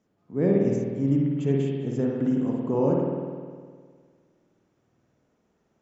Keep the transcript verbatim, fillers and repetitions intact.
Where is Elim Church Assembly of God?